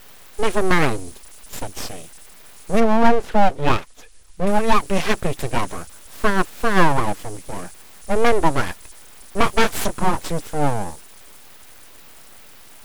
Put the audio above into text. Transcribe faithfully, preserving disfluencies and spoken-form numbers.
Never mind, said she. We will run through it yet. We will yet be happy together, far, far away from here. Remember that. Let that support you through all.